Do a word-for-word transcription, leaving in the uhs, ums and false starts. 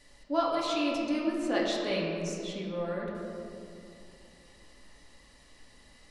What was she to do with such things? She roared.